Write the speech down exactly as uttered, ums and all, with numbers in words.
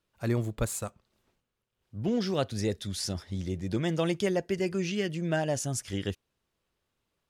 Allez, on vous passe ça. Bonjour à toutes et à tous. Il est des domaines dans lesquels la pédagogie a du mal à s'inscrire.